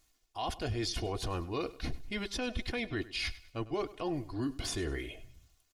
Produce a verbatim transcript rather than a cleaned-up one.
After his wartime work, he returned to Cambridge and worked on group theory.